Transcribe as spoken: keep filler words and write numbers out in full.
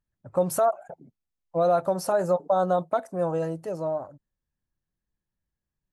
Comme ça, voilà, comme ça, ils n'ont pas un impact, mais en réalité, ils ont